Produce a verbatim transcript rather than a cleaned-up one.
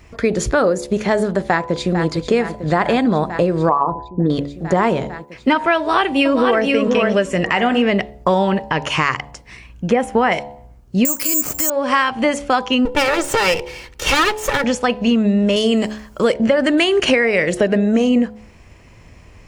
predisposed because of the fact that you need to give that animal a raw meat diet. Now, for a lot of you who are thinking, listen, I don't even own a cat. Guess what? You can still have this fucking parasite. Cats are just like the main, like they're the main carriers. They're the main